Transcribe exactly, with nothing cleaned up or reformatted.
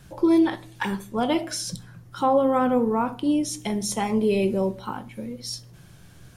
Oakland Athletics, Colorado Rockies, and San Diego Padres.